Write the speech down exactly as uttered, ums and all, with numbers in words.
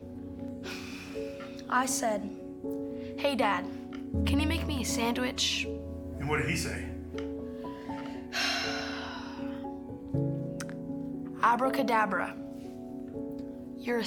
I said, "Hey, Dad, can you make me a sandwich?" And what did he say? Abracadabra. You're a